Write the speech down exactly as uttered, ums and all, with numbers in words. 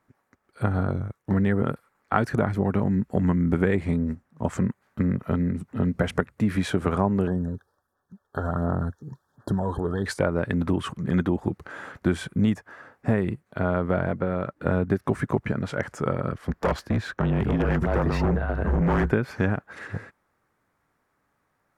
uh, wanneer we uitgedaagd worden om, om een beweging of een, een, een, een perspectivische verandering uh, te mogen beweegstellen in de, doels, in de doelgroep. Dus niet, hé, hey, uh, we hebben uh, dit koffiekopje en dat is echt uh, fantastisch. Kan jij iedereen vertellen hoe, hoe mooi het is? Ja.